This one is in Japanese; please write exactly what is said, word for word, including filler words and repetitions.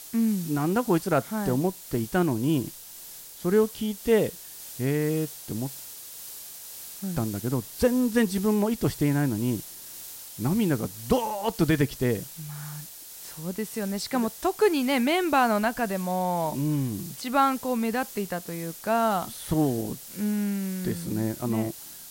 うん、なんだこいつらって思っていたのに、はい、それを聞いてえーって思ったんだけど、はい、全然自分も意図していないのに涙がドーッと出てきて、まあそうですよね。しかも特にねメンバーの中でも一番こう目立っていたというか、そうですね、あのね